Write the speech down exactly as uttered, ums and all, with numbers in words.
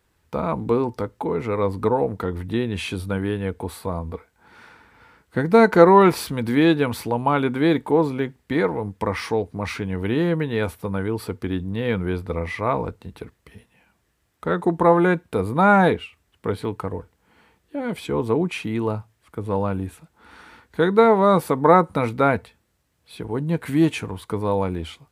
Там был такой же разгром, как в день исчезновения Кусандры. Когда король с медведем сломали дверь, Козлик первым прошел к машине времени и остановился перед ней. Он весь дрожал от нетерпения. — Как управлять-то, знаешь? — спросил король. — Я все заучила, — сказала Алиса. — Когда вас обратно ждать? — Сегодня к вечеру, — сказала Алиса.